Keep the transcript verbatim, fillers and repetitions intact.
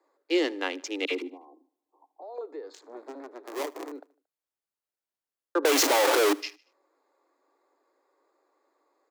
in nineteen eighty-one. All of this was under the direction of baseball coach